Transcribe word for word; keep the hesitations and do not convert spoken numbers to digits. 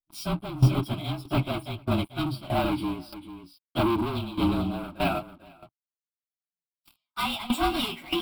something, it's an aspect, I think, when it comes to allergies that we really need to know more about. I, I totally agree.